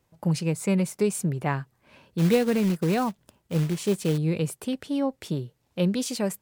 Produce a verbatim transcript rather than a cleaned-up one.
공식 에스엔에스도 있습니다. 인별그램이고요. 엠비씨 제이유에스티팝, 엠비씨 저스트